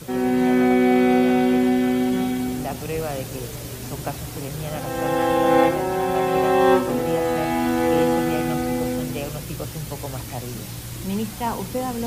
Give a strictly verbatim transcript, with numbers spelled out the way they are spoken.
La prueba de que son casos que venían arrastrando podría ser que esos diagnósticos son diagnósticos un poco más tardíos. Ministra, usted habló